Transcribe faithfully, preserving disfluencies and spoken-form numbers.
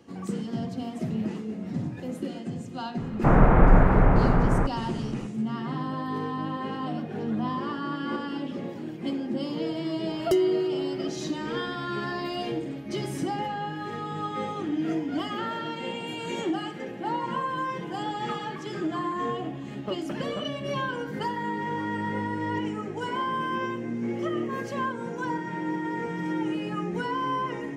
Still a chance for you, cause there's a spark for you. You just gotta ignite the light, and let it shine. Just hold the night like the fourth of July. Cause baby, you're a firework. Come on, show